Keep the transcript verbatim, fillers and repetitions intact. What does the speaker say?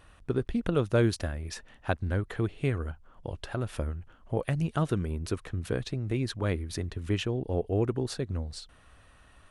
But the people of those days had no coherer or telephone or any other means of converting these waves into visual or audible signals.